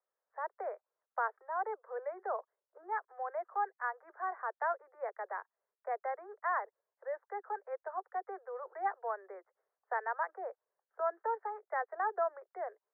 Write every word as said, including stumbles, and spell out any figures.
ᱥᱟᱨᱛᱮ ᱯᱟᱥᱱᱟᱣ ᱨᱮ ᱵᱷᱟᱹᱞᱟᱹᱭ ᱫᱚ ᱤᱧᱟᱹᱜ ᱢᱚᱱᱮ ᱠᱷᱚᱱ ᱟᱸᱜᱤᱵᱷᱟᱨ ᱦᱟᱛᱟᱣ ᱤᱫᱤ ᱟᱠᱟᱫᱟ᱾ ᱠᱮᱴᱟᱨᱤᱝ ᱟᱨ ᱨᱟᱹᱥᱠᱟᱹ ᱠᱷᱚᱱ ᱮᱛᱚᱦᱚᱵ ᱠᱟᱛᱮ ᱫᱩᱲᱩᱵ ᱨᱮᱭᱟᱜ ᱵᱚᱱᱫᱮᱡ, ᱥᱟᱱᱟᱢᱟᱜ ᱜᱮ ᱥᱚᱱᱛᱚᱨ ᱥᱟᱺᱦᱤᱡ ᱪᱟᱪᱞᱟᱣ ᱫᱚ ᱢᱤᱫᱴᱟᱝ